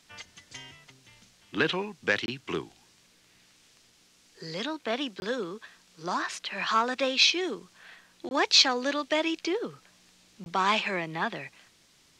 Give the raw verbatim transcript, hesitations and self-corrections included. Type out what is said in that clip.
Little Betty Blue. Little Betty Blue lost her holiday shoe. What shall little Betty do? Buy her another.